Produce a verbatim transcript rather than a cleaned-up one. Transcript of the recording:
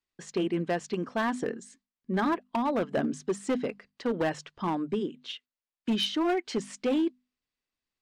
estate investing classes, not all of them specific to West Palm Beach. Be sure to stay